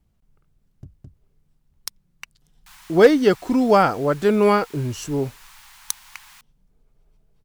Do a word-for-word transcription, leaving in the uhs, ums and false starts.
Wei yɛ kuruwa a wɔde noa nsuo.